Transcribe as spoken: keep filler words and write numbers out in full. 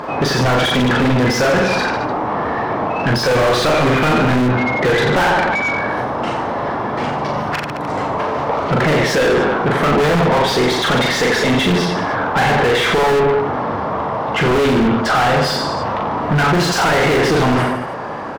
This is now just being cleaned and serviced. And so I'll start from the front and then go to the back. Okay, so the front wheel obviously is twenty-six inches. I have the Schwalbe Dream tyres. Now this tyre here, this is on